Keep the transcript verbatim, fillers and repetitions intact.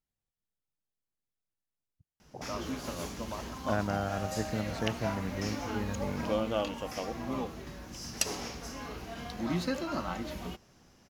انا على فكره انا شايف ان مليون دي يعني. 좋아하는 사람 있었다고? 우리 세대는 아니지.